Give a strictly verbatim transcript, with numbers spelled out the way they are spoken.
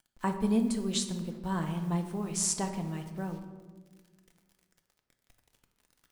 I've been in to wish them goodbye, and my voice stuck in my throat.